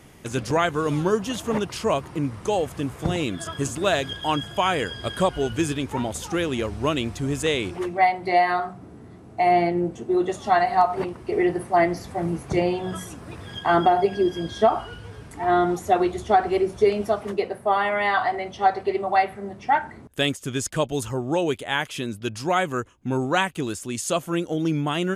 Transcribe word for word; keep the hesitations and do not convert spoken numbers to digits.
as the driver emerges from the truck engulfed in flames, his leg on fire. A couple visiting from Australia running to his aid. We ran down and we were just trying to help him get rid of the flames from his jeans, um, but I think he was in shock. Um, so we just tried to get his jeans off and get the fire out, and then tried to get him away from the truck. Thanks to this couple's heroic actions, the driver miraculously suffering only minor